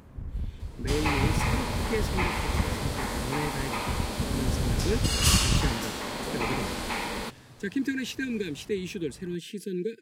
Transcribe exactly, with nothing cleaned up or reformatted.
매일매일 새롭게 생각하면서 오늘의 생각을 다시 한번 해보도록. 자, 김태훈의 시대음감, 시대 이슈들 새로운 시선과